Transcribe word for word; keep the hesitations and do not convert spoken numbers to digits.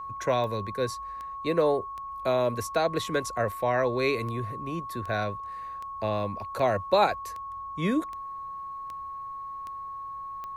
travel because, you know, um, the establishments are far away and you need to have um, a car. But you